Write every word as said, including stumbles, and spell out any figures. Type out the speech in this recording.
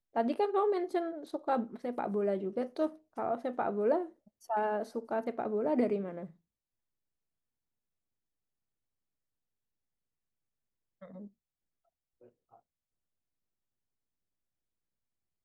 Tadi kan kamu mention suka sepak bola juga tuh. Kalau sepak bola, sa- suka sepak bola dari mana? Mm.